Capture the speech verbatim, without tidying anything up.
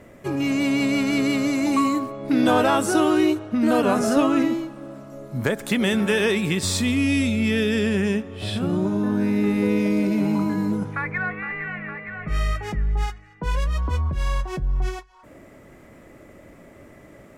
Nor azoi, nor azoi, vet kimende yeshie shoim.